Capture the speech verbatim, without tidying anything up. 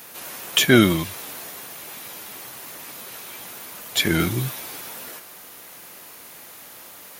two, two,